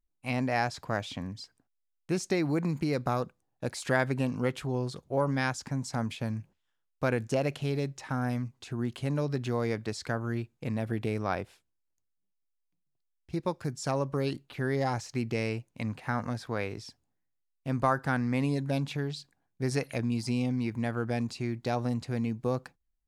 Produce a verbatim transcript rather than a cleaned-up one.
and ask questions. This day wouldn't be about extravagant rituals or mass consumption, but a dedicated time to rekindle the joy of discovery in everyday life. People could celebrate Curiosity Day in countless ways. Embark on mini adventures, visit a museum you've never been to, delve into a new book,